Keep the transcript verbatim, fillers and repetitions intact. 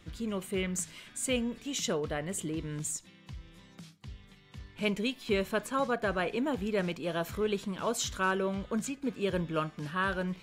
Kinofilms Sing, die Show deines Lebens. Hendrikje verzaubert dabei immer wieder mit ihrer fröhlichen Ausstrahlung und sieht mit ihren blonden Haaren